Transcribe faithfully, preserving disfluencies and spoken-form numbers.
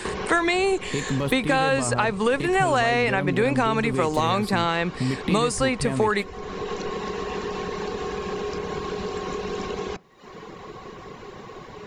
for me because I've lived in L A and I've been doing comedy for a long time, mostly to forty.